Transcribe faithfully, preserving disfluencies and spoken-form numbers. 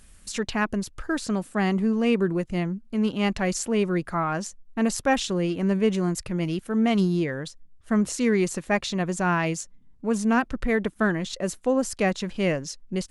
Mister Tappan's personal friend who labored with him in the anti-slavery cause, and especially in the Vigilance Committee for many years, from serious affection of his eyes, was not prepared to furnish as full a sketch of his, Mister